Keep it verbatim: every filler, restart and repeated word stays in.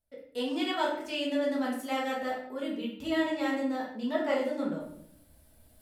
എങ്ങനെ വർക്ക് ചെയ്യുന്നുവെന്ന് മനസ്സിലാകാത്ത ഒരു വിഡ്ഢിയാണ് ഞാനെന്ന് നിങ്ങൾ കരുതുന്നുണ്ടോ?